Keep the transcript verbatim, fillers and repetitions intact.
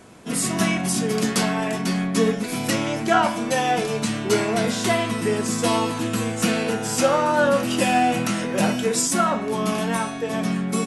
You sleep tonight, will you think of me? Will I shake this off, pretend it's all okay? Like there's someone out there